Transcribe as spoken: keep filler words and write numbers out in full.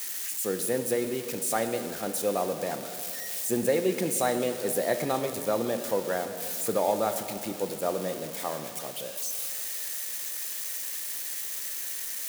for Zenzele Consignment in Huntsville, Alabama. Zenzele Consignment is the economic development program for the All African People Development and Empowerment Projects.